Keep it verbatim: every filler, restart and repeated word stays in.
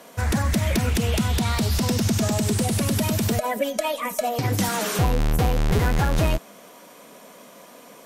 Okay, okay, I got it changed so different ways, but every day I say I'm sorry. Say, say, I'm not okay.